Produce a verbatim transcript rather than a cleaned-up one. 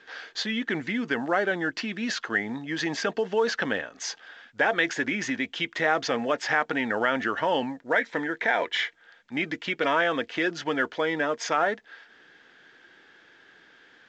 so you can view them right on your T V screen using simple voice commands. That makes it easy to keep tabs on what's happening around your home right from your couch. Need to keep an eye on the kids when they're playing outside?